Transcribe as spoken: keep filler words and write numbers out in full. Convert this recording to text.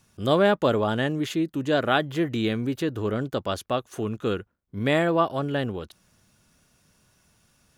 नव्या परवान्यांविशीं तुज्या राज्य डी.एम.व्ही.चें धोरण तपासपाक फोन कर, मेळ वा ऑनलायन वच.